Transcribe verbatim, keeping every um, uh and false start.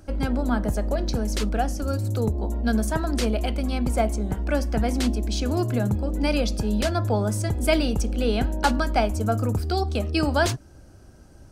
Туалетная бумага закончилась, выбрасывают в втулку, но на самом деле это не обязательно. Просто возьмите пищевую пленку, нарежьте ее на полосы, залейте клеем, обмотайте вокруг втулки, и у вас